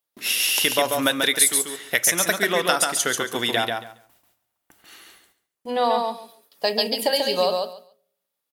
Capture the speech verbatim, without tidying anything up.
chyba v Matrixu. Jak si na takovýhle otázky člověk odpovídá? No, tak někdy celý život.